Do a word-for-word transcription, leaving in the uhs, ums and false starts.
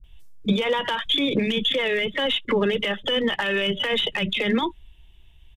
Il y a la partie métier A E S H pour les personnes A E S H actuellement.